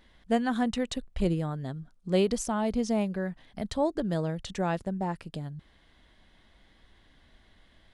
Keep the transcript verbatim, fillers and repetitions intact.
Then the hunter took pity on them, laid aside his anger, and told the miller to drive them back again.